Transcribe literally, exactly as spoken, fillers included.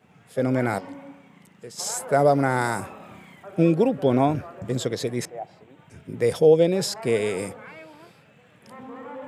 fenomenal. Estaba una, un grupo, ¿no? Pienso que se dice así, de jóvenes que